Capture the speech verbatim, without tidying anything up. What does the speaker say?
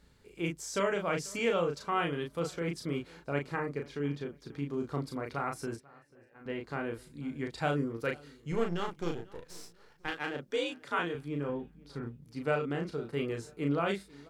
it's sort of, I see it all the time, and it frustrates me that I can't get through to, to people who come to my classes, and they kind of, you, you're telling them, it's like, you are not good at this. And, and a big kind of, you know, sort of developmental thing is, in life,